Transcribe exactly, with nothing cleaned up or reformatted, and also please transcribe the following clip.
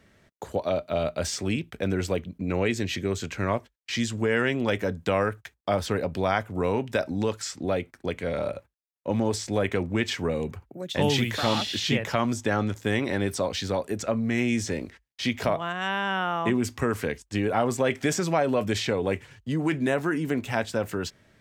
qu- uh, uh, asleep and there's like noise and she goes to turn off. She's wearing like a dark, uh, sorry, a black robe that looks like like a almost like a witch robe. Which and she comes she comes down the thing and it's all she's all it's amazing. She caught. Wow. It was perfect, dude. I was like, this is why I love this show. Like, you would never even catch that first.